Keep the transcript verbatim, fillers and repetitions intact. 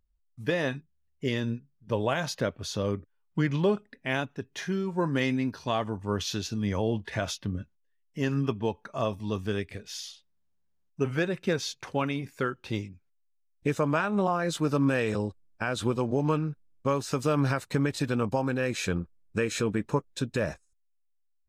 Then, in the last episode, we looked at the two remaining clever verses in the Old Testament in the book of Leviticus. Leviticus twenty thirteen. If a man lies with a male, as with a woman, both of them have committed an abomination, they shall be put to death.